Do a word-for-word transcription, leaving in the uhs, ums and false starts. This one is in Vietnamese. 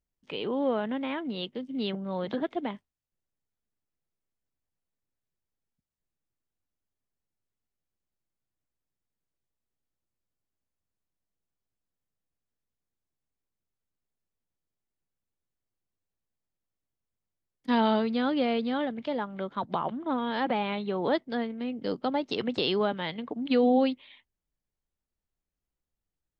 kiểu ờ, nó náo nhiệt, có nhiều người tôi thích đó bà. Ờ nhớ ghê, nhớ là mấy cái lần được học bổng thôi á bà, dù ít thôi mới được có mấy triệu mấy triệu à, mà nó cũng vui.